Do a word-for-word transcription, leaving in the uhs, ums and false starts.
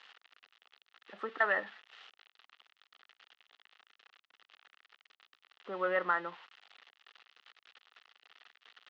La fuiste a ver. Qué buen hermano.